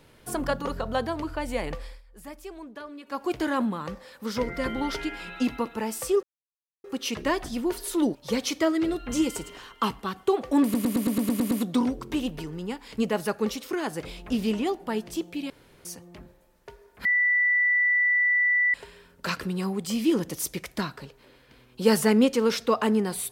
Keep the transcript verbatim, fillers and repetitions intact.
которых обладал мой хозяин. Затем он дал мне какой-то роман в желтой обложке и попросил почитать его вслух. Я читала минут десять, а потом он вдруг перебил меня, не дав закончить фразы, и велел пойти переодеться. Как меня удивил этот спектакль! Я заметила, что они настолько